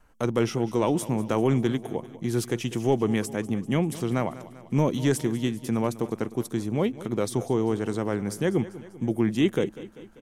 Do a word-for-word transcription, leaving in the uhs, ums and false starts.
От Большого Голоусного довольно далеко, и заскочить в оба места одним днем сложновато. Но если вы едете на восток от Иркутска зимой, когда сухое озеро завалено снегом, Бугульдейка